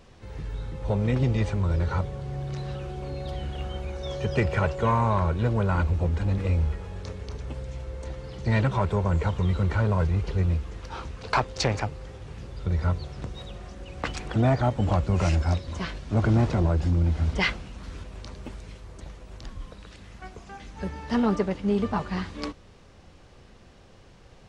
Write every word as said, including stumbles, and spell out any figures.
ผมนี่ยินดีเสมอนะครับจะติดขัดก็เรื่องเวลาของผมเท่านั้นเองยังไงต้องขอตัวก่อนครับผมมีคนไข้รออยู่ที่คลินิกครับเชิญครับสวัสดีครับคุณแม่ครับผมขอตัวก่อนนะครับจ้ะแล้วคุณแม่จะรอที่นู้นนะครับจ้ะท่านรองจะไปที่นี่หรือเปล่าคะ